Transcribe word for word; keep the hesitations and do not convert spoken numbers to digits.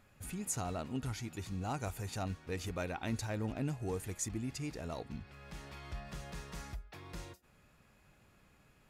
Vielzahl an unterschiedlichen Lagerfächern, welche bei der Einteilung eine hohe Flexibilität erlauben.